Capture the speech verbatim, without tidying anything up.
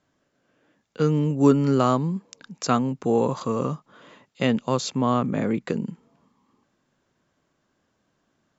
Ng Woon Lam, Zhang Bohe, and Osman Merican.